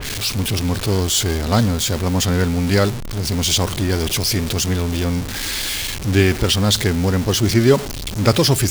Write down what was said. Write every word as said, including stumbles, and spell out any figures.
pues, muchos muertos eh, al año. Si hablamos a nivel mundial, pues decimos esa horquilla de ochocientos mil a un millón de personas que mueren por suicidio. Datos oficiales.